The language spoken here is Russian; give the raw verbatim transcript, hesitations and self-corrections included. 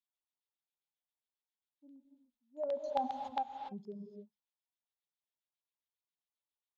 Девочка, как идет?